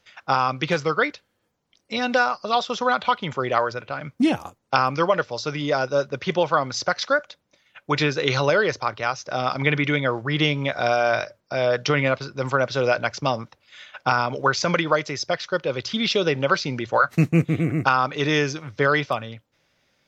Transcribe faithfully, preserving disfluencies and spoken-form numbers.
um, because they're great. And uh, also, so we're not talking for eight hours at a time. Yeah. Um, they're wonderful. So the, uh, the the people from SpecScript, which is a hilarious podcast, uh, I'm going to be doing a reading, uh, uh, joining an episode, them for an episode of that next month, um, where somebody writes a spec script of a T V show they've never seen before. um, it is very funny.